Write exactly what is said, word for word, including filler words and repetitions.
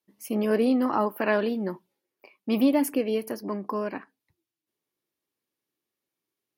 Sinjorino aŭ fraŭlino, mi vidas ke vi estas bonkora.